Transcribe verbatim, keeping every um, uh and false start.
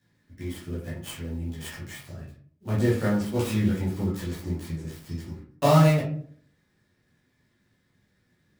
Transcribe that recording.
a beautiful adventure in the English countryside. My dear friends, what are you looking forward to listening to this season? I